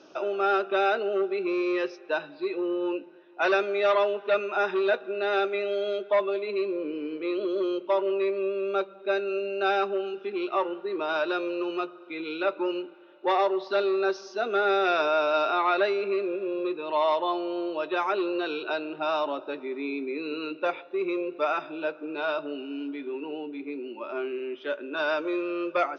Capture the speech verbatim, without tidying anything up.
ما كانوا به يستهزئون ألم يروا كم أهلكنا من قبلهم من قرن مكناهم في الأرض ما لم نمكن لكم وأرسلنا السماء عليهم مدرارا وجعلنا الأنهار تجري من تحتهم فأهلكناهم بذنوبهم وأنشأنا من بعد